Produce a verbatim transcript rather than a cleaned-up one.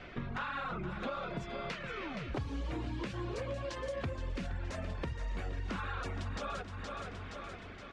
I'm hooked. I'm hooked.